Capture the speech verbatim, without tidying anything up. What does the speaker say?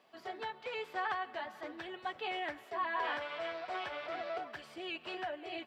Senyap di saga senyil makiran sa. Kisi kiloli